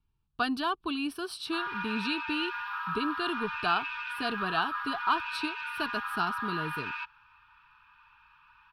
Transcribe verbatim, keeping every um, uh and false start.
پنجاب پولیسَس چھِ D G P دِنکر Gupta سربراہ تہٕ اَتھ چھِ ستتھ ساس مُلٲزِم۔